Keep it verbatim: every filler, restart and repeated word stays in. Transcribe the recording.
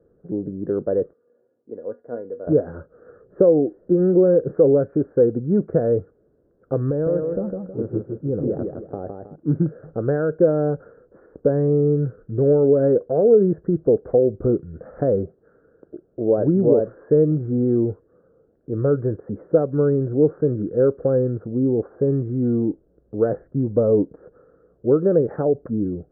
leader, but it's, you know, it's kind of a... Yeah. So England, so let's just say the U K, America, America? you know, yeah, yeah, yeah. America, Spain, Norway, all of these people told Putin, hey, what, we what? will send you emergency submarines, we'll send you airplanes, we will send you rescue boats, we're going to help you